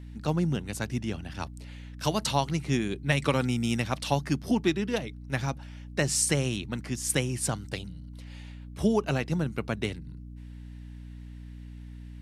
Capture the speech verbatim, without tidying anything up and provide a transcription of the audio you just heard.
ก็ไม่เหมือนกันสักทีเดียวนะครับคำว่า talk นี่คือในกรณีนี้นะครับ talk คือพูดไปเรื่อยๆนะครับแต่ say มันคือ say something พูดอะไรที่มันเป็นประเด็น